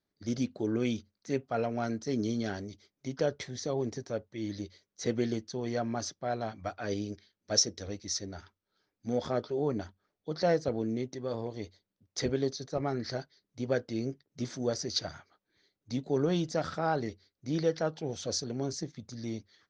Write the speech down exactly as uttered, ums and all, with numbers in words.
le dikoloi tse palangwang tse nyenyane di tla thusa ho ntshetsa pele tshebeletso ya masepala baahing ba setereke sena. Mokgatlo ona o tla etsa bonnete ba hore tshebeletso tsa mantlha di ba teng di fuwa setjhaba. Dikoloi tsa kgale di ile tla tsoswa selemong se fetileng